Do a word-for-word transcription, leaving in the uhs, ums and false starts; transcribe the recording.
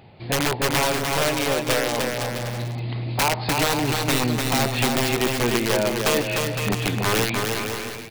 Plenty of uh, oxygen being oxygenated for the uh, fish, which is great.